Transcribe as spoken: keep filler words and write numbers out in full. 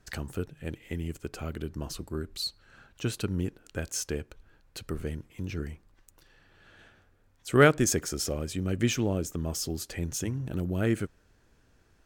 discomfort at any of the targeted muscle groups, just omit that step to prevent injury. Throughout this exercise, you may visualize the muscles tensing and a wave of